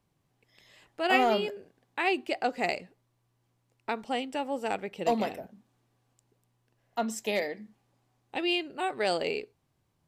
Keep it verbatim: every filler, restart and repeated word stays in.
But I um, mean, I get, okay. I'm playing devil's advocate again. Oh my god. I'm scared. I mean, not really.